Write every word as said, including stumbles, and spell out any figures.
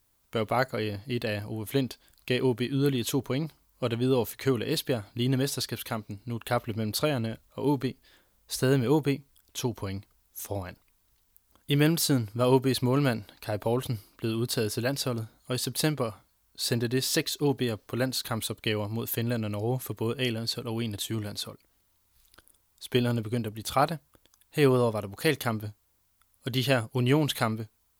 Børge Bak og et af Ove Flint gav O B yderligere to point, og da Hvidovre fik høvl af Esbjerg, lignede mesterskabskampen nu et kapløb mellem træerne og O B, stadig med O B to point foran. I mellemtiden var O B's målmand, Kai Poulsen, blevet udtaget til landsholdet, og i september sendte det seks O B'er på landskampsopgaver mod Finland og Norge for både A-landshold og U enogtyve-landshold. Spillerne begyndte at blive trætte, herudover var der pokalkampe, og de her unionskampe